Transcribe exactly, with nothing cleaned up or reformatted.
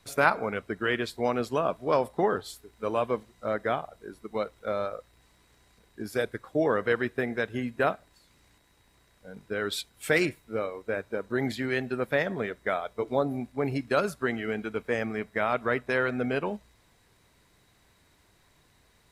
that one, if the greatest one is love. Well, of course, the love of uh, God is the, what uh, is at the core of everything that he does. And there's faith, though, that uh, brings you into the family of God. But one, when he does bring you into the family of God, right there in the middle,